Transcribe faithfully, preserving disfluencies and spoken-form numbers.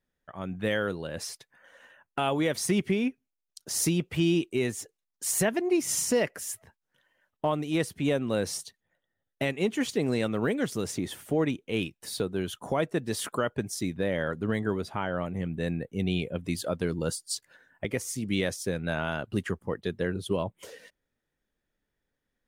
on their list. Uh, we have C P. C P is seventy-sixth on the E S P N list. And interestingly, on the Ringer's list, he's forty-eighth. So there's quite the discrepancy there. The Ringer was higher on him than any of these other lists. I guess C B S and uh, Bleacher Report did theirs as well.